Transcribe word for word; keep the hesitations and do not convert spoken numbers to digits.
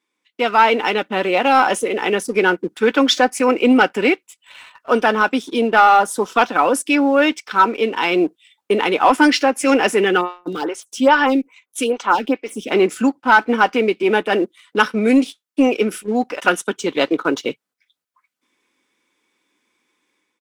Der war in einer Perrera, also in einer sogenannten Tötungsstation in Madrid. Und dann habe ich ihn da sofort rausgeholt, kam in ein in eine Auffangstation, also in ein normales Tierheim, zehn Tage, bis ich einen Flugpaten hatte, mit dem er dann nach München im Flug transportiert werden konnte.